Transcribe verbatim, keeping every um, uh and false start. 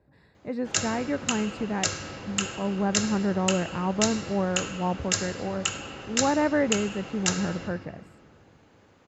is just guide your client to that eleven hundred dollar album or wall portrait or whatever it is that you want her to purchase.